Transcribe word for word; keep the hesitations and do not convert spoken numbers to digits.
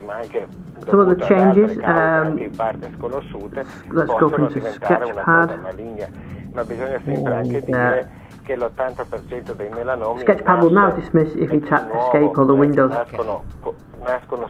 ma anche some of the changes, um, in parte sconosciute, let's go from Sketchpad, maligna, ma bisogna sempre anche dire che l'ottanta per cento dei melanomi Sketchpad will now dismiss if you tap escape or the Windows nascono, nascono